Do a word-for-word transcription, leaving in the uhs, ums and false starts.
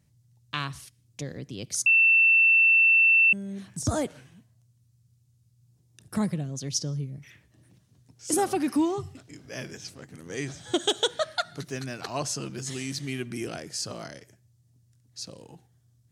after the extinction. But crocodiles are still here. Isn't so, that fucking cool? That is fucking amazing. But then that also just leads me to be like, so all right, so